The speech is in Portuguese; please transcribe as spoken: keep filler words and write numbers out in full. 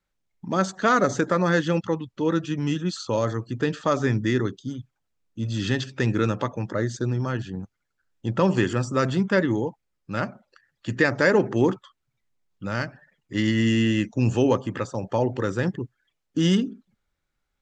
Mas, cara, você está numa região produtora de milho e soja. O que tem de fazendeiro aqui e de gente que tem grana para comprar isso, você não imagina. Então, veja, uma cidade de interior, né? Que tem até aeroporto, né? E com voo aqui para São Paulo, por exemplo. E